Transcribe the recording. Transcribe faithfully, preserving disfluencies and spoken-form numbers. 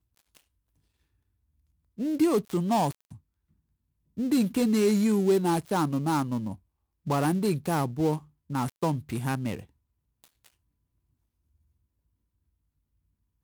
Ndị otu nọọsụ ndị nke na-eyi uwe na-acha anụnụ anụnụ gbara ndị nke abụọ na asọmpi ha mere.